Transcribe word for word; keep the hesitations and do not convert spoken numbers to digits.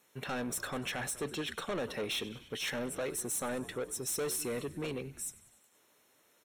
sometimes contrasted to connotation, which translates a sign to its associated meanings.